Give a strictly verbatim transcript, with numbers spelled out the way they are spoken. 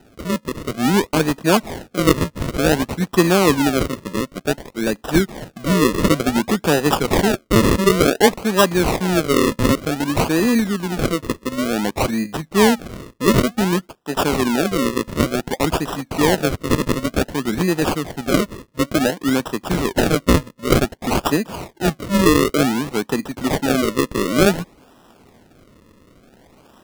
un détient, le plus commun à l'innovation, peut-être la clé d'une sobriété qu'a recherché. On trouvera bien sûr Saint de Lucé, Olivier de Lucé pour Maxime Dupont, les sept minutes pour changer le monde, nous retrouvons avec Anne-Cécile Pierre, responsable du patron de l'innovation soudain, de Thomas, une entreprise au retour de cette question, et puis un livre, quelle toutes les semaines avec lundi.